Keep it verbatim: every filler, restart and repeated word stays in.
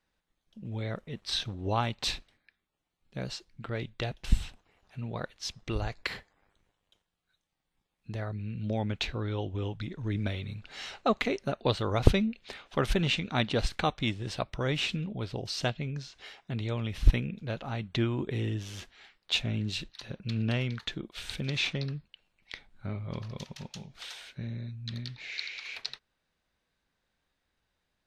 where it's white, there's great depth, and where it's black, there more material will be remaining. Okay, that was a roughing. For the finishing, I just copy this operation with all settings, and the only thing that I do is change the name to finishing. Oh, finish.